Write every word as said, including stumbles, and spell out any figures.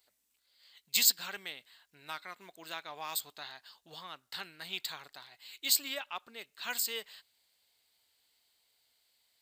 जिस घर में नकारात्मक ऊर्जा का वास होता है वहां धन नहीं ठहरता है। इसलिए अपने घर से